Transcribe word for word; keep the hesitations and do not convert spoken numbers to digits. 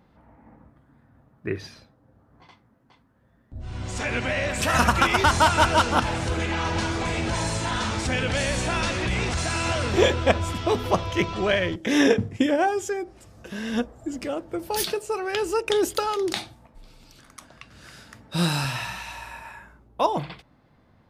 this. Cerveza Cristal. Cerveza Cristal. There's no fucking way. He has it. He's got the fucking Cerveza Cristal. Oh.